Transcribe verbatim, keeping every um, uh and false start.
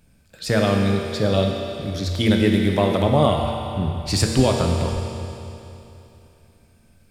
Siellä on, siellä on siis Kiina tietenkin valtava maa, hmm. siis se tuotanto.